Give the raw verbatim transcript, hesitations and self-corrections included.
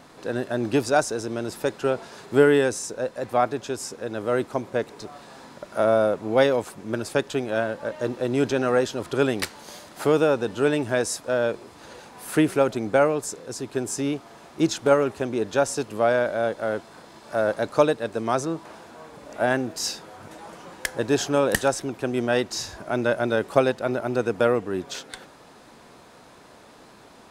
and, and gives us as a manufacturer various advantages in a very compact uh, way of manufacturing a, a, a new generation of drilling. Further, the drilling has uh, free-floating barrels, as you can see. Each barrel can be adjusted via a, a, a collet at the muzzle, and additional adjustment can be made under, under a collet under, under the barrel breech.